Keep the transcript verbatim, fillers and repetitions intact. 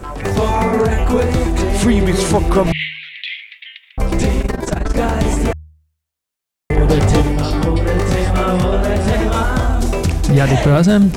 Freebies vorkommen. Ja, die Börse,